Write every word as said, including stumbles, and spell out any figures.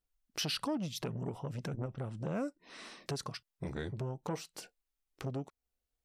przeszkodzić temu ruchowi tak naprawdę, to jest koszt. Okay. Bo koszt produktu